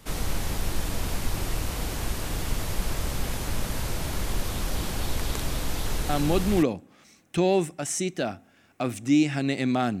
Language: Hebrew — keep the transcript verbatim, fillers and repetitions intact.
עמוד מולו, טוב עשית, עבדי הנאמן.